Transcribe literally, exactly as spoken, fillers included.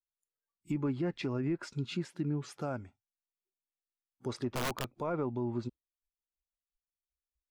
ибо я человек с нечистыми устами». После того, как Павел был вознесен